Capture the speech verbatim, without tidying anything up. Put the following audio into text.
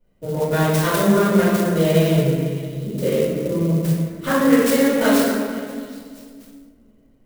뭔가 작은 맘 같은데 이제 좀 하늘을 찌른다